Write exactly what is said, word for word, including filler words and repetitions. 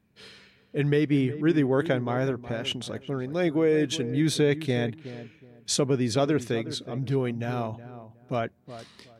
and maybe really work on my other passions like learning language and music and some of these other things I'm doing now. But